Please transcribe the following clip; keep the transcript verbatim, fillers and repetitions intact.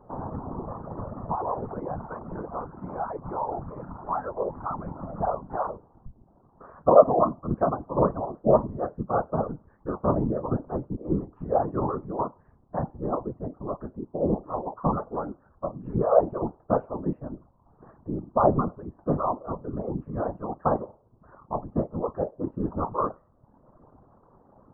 Follow the adventures of G I. Joe in Firebolt Comics. Go, go. Hello everyone, I'm John Soloino from the X five thousand. Your friendly neighborhood nineteen eighties G I. Joe reviewer. And today I'll be taking a look at the old normal comic run of G I. Joe Special Missions, the bi-monthly spin-off of the main G I. Joe title. I'll be taking a look at issues number